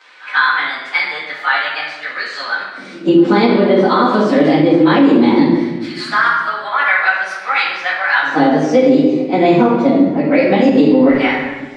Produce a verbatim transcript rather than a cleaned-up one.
come and intended to fight against Jerusalem, he planned with his officers and his mighty men to stop the water of the springs that were outside the city, and they helped him. A great many people were dead.